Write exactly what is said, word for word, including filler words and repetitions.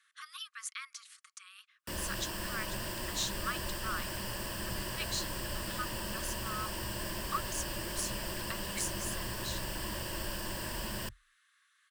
Her neighbours ended for the day with such encouragement as she might derive, the conviction that having thus far honestly pursued a useless search.